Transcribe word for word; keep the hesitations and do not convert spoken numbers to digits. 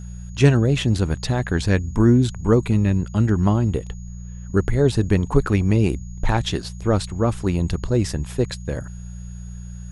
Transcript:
Generations of attackers had bruised, broken, and undermined it. Repairs had been quickly made, patches thrust roughly into place and fixed there.